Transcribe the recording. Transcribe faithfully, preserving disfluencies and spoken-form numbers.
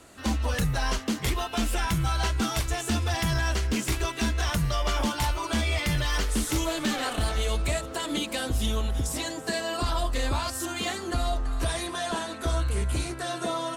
Vivo pasando las noches en velas y sigo cantando bajo la luna llena. Súbeme a la radio que está mi canción. Siente el bajo que va subiendo. Tráeme el alcohol que quita el dolor.